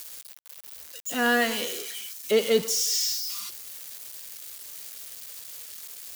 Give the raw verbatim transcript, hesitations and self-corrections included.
Uh, it, it's